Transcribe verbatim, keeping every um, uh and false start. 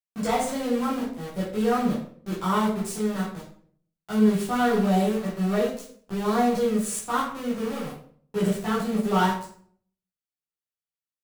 dazzling in one wonder that beyond it the eye could see nothing. Only far away a great, blinding, sparkling glory, where the fountain of light